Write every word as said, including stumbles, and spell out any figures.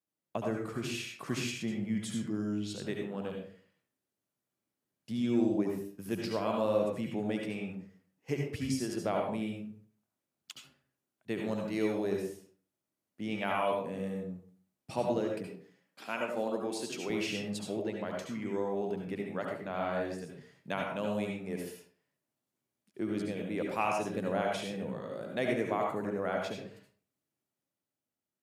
other Chris, Christian YouTubers. I didn't want to deal with the drama of people making hit pieces about me. I didn't want to deal with being out in public and kind of vulnerable situations, holding my two-year-old and getting recognized and not knowing if it was going to be a positive interaction or a negative, awkward interaction.